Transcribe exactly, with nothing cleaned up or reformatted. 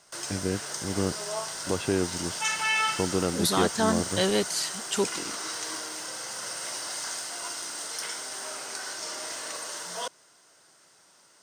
Evet, o da başa yazılır. Son O dönemdeki zaten yapımlarda. evet çok